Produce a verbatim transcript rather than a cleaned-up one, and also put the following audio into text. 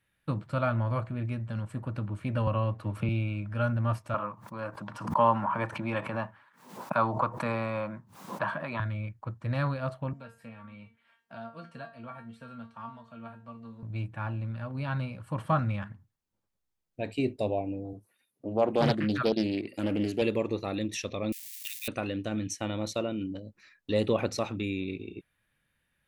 كتب، طلع الموضوع كبير جدا، وفي كتب وفي دورات وفي جراند ماستر بتتقام وحاجات كبيرة كده. وكنت دخ- يعني كنت ناوي ادخل، بس يعني آه، قلت لا، الواحد مش لازم يتعمق، الواحد برضو بيتعلم او يعني فور فن يعني. اكيد طبعا. و... وبرضه انا بالنسبه لي انا بالنسبه لي برضه اتعلمت الشطرنج. اتعلمتها من سنه مثلا. لقيت واحد صاحبي